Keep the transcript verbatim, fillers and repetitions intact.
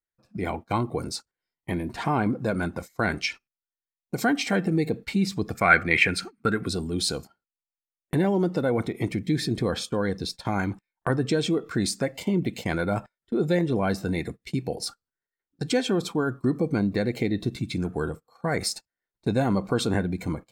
the Algonquins, and in time that meant the French. The French tried to make a peace with the Five Nations, but it was elusive. An element that I want to introduce into our story at this time are the Jesuit priests that came to Canada to evangelize the native peoples. The Jesuits were a group of men dedicated to teaching the word of Christ. To them, a person had to become a